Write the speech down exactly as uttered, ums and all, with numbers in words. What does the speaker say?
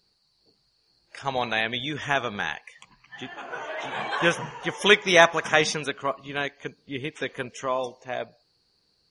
Come on, Naomi, you have a Mac. You, you, just you flick the applications across. You know, you hit the Control tab.